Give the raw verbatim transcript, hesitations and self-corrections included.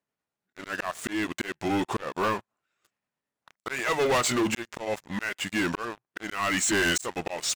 And I got fed with that bull crap, bro. I ain't ever watching no Jake Paul match again, bro. And all he said is something about